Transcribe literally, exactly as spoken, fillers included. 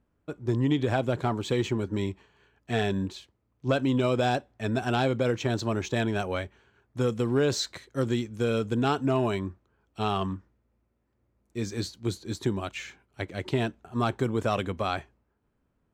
then you need to have that conversation with me and let me know that, and and I have a better chance of understanding that way. The the risk or the the the not knowing um is is was is too much. I I can't. I'm not good without a goodbye.